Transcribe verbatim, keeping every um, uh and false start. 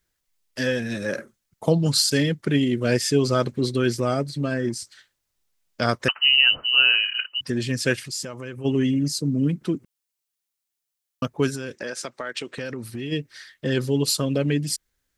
É, como sempre, vai ser usado para os dois lados, mas até a inteligência artificial vai evoluir isso muito. Uma coisa, essa parte eu quero ver é a evolução da medicina.